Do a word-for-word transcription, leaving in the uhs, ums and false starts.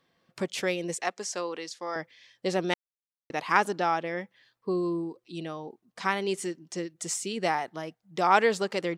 portray in this episode is for there's a man that has a daughter who, you know, kind of needs to, to to see that like daughters look at their